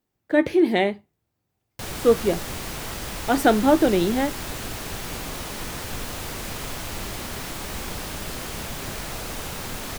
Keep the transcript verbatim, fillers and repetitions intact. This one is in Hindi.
कठिन है। सोफिया, असंभव तो नहीं है।